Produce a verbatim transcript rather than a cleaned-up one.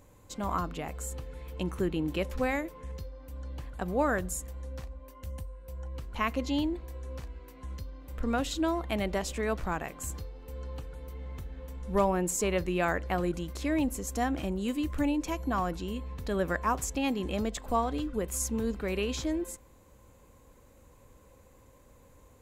objects, including giftware, awards, packaging, promotional and industrial products. Roland's state-of-the-art L E D curing system and U V printing technology deliver outstanding image quality with smooth gradations